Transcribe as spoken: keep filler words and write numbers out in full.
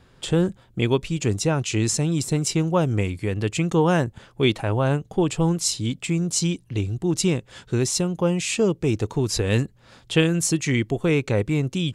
称美国批准价值三亿三千万美元的军购案，为台湾扩充其军机零部件和相关设备的库存，称此举不会改变地